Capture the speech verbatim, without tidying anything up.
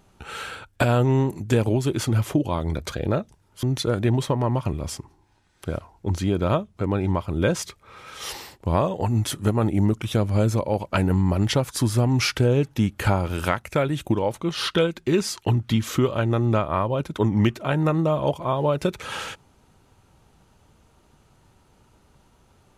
Ähm, der Rose ist ein hervorragender Trainer und äh, den muss man mal machen lassen. Ja, und siehe da, wenn man ihn machen lässt, ja, und wenn man ihm möglicherweise auch eine Mannschaft zusammenstellt, die charakterlich gut aufgestellt ist und die füreinander arbeitet und miteinander auch arbeitet,